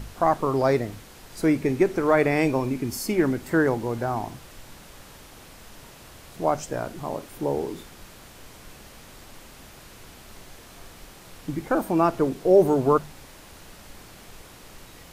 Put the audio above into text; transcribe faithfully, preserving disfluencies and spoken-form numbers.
proper lighting so you can get the right angle and you can see your material go down. Let's watch that, how it flows. And be careful not to overwork